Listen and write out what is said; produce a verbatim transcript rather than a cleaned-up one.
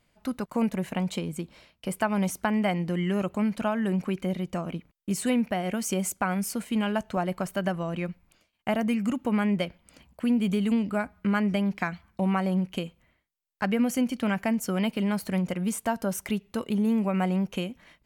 tutto contro i francesi, che stavano espandendo il loro controllo in quei territori. Il suo impero si è espanso fino all'attuale Costa d'Avorio. Era del gruppo Mandé, quindi di lingua mandenka o malinché. Abbiamo sentito una canzone che il nostro intervistato ha scritto in lingua malinché